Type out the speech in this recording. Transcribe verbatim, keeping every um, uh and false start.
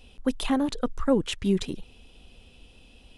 We cannot approach beauty.